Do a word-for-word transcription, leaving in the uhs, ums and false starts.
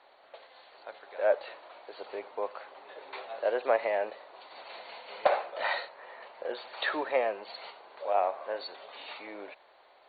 I forgot. That is a big book. That is my hand. That is two hands. Wow, that is huge.